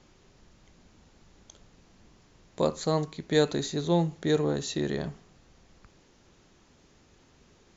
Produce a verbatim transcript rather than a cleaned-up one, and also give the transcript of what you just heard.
пацанки пятый сезон первая серия